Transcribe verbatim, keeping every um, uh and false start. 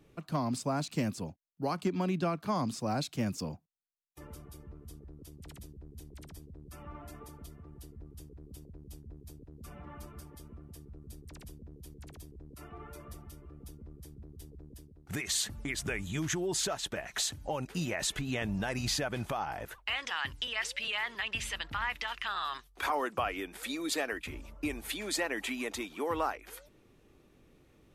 dot com slash cancel. rocketmoney dot com slash cancel. This is The Usual Suspects on E S P N ninety-seven point five. And on E S P N ninety-seven point five dot com. Powered by Infuse Energy. Infuse energy into your life.